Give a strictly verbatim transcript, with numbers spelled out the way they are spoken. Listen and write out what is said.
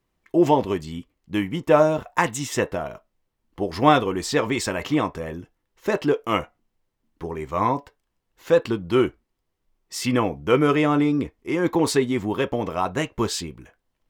au vendredi, de huit heures à dix-sept heures. Pour joindre le service à la clientèle, faites le un. Pour les ventes, faites le deux. Sinon, demeurez en ligne et un conseiller vous répondra dès que possible.